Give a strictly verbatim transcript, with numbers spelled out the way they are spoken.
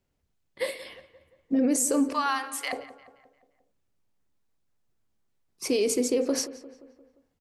Mi ha messo un po' ansia. Sì, sì, sì, posso.